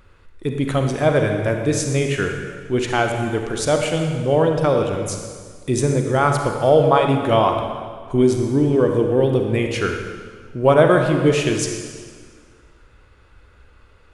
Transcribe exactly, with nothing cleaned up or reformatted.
It becomes evident that this nature, which has neither perception nor intelligence, is in the grasp of Almighty God, who is the ruler of the world of nature, whatever He wishes.